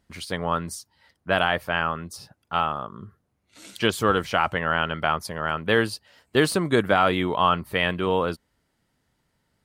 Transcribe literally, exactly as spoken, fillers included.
interesting ones that I found um, just sort of shopping around and bouncing around. There's there's some good value on FanDuel as